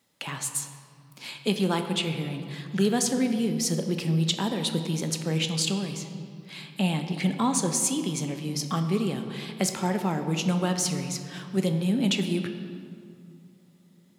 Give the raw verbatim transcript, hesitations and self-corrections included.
casts. If you like what you're hearing, leave us a review so that we can reach others with these inspirational stories. And you can also see these interviews on video as part of our original web series with a new interview